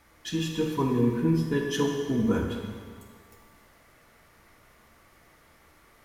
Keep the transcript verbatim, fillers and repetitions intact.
Geschichte von dem Künstler Joe Kubert.